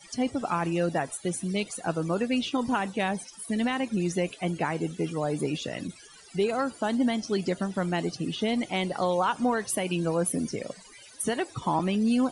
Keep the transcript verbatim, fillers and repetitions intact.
type of audio that's this mix of a motivational podcast, cinematic music, and guided visualization. They are fundamentally different from meditation and a lot more exciting to listen to. Instead of calming you